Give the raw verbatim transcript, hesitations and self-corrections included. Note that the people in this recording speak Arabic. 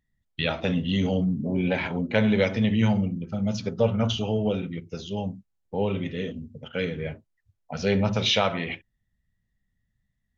بيعتني بيهم، واللي وان كان اللي بيعتني بيهم اللي فاهم ماسك الدار نفسه هو اللي بيبتزهم وهو اللي بيضايقهم، تخيل يعني. زي المثل الشعبي.